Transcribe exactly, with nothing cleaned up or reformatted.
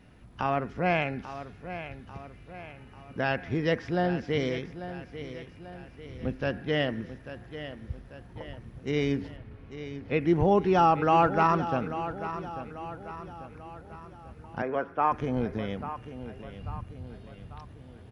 our friends, our friend, our friend, that His Excellency, Mister James, Mister James, Mister James, is a devotee of Lord Ramchandra. I was talking with him.